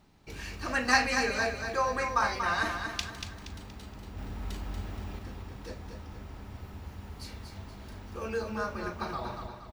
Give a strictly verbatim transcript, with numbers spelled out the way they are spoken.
ถ้ามันได้ไม่เยอะโดไม่ไปนะโดเรื่องมากไปหรือเปล่า